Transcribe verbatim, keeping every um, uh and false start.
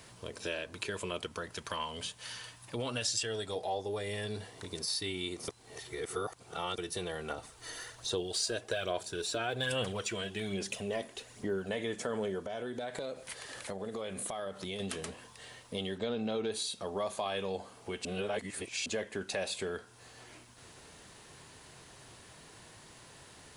like that. Be careful not to break the prongs. It won't necessarily go all the way in. You can see it's on, but it's in there enough. So we'll set that off to the side now, and what you want to do is connect your negative terminal of your battery back up, and we're going to go ahead and fire up the engine. And you're going to notice a rough idle, which is an injector tester.